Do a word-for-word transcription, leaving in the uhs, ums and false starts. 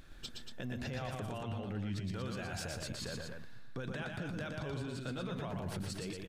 and then pay off the bondholder using those assets, he said. But that, that poses another problem for the state,